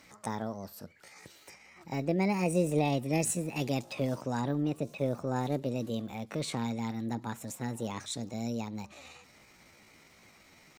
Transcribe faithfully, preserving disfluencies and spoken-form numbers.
Tarı olsun. Deməli əziz izləyicilər, siz əgər toyuqları, ümumiyyətlə toyuqları belə deyim, qış aylarında basırsanız yaxşıdır. Yəni